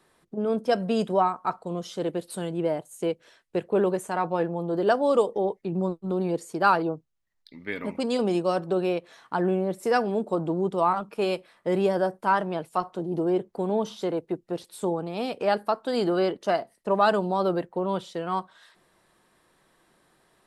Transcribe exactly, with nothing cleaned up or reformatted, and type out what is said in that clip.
non ti abitua a conoscere persone diverse per quello che sarà poi il mondo del lavoro o il mondo universitario. E Vero. quindi io mi ricordo che all'università comunque ho dovuto anche riadattarmi al fatto di dover conoscere più persone e al fatto di dover, cioè, trovare un modo per conoscere, no?